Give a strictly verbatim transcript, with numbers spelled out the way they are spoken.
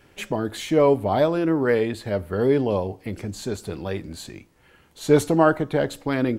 Benchmarks show violin arrays have very low and consistent latency. System architects planning